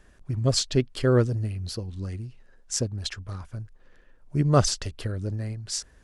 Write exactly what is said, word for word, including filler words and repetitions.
"We must take care of the names, old lady," said Mister Boffin. "We must take care of the names.